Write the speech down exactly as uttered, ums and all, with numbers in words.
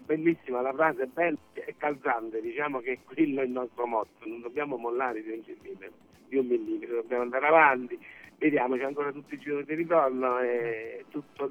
bellissima, la frase è bella e calzante, diciamo che quello è il nostro motto, non dobbiamo mollare di un centimetro, di un millimetro, dobbiamo andare avanti, vediamo, c'è ancora tutti i giorni di ritorno e tutto